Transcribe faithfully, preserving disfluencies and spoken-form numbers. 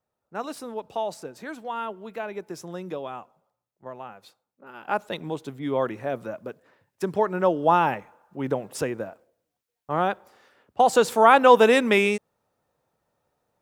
Now listen to what Paul says. Here's why we got to get this lingo out of our lives. I think most of you already have that, but it's important to know why we don't say that. All right? Paul says, "For I know that in me,